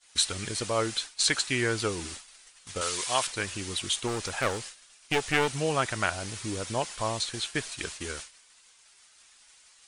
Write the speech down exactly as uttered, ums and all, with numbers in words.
Livingstone is about sixty years old, though after he was restored to health, he appeared more like a man who had not passed his fiftieth year.